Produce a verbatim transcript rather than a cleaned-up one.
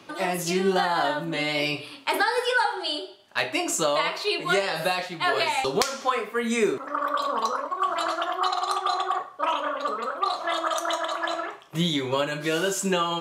As you love me. As long as you love me. I think so. Backstreet Boys? Yeah, Backstreet Boys. Okay. So one point for you. Do you wanna build a snow?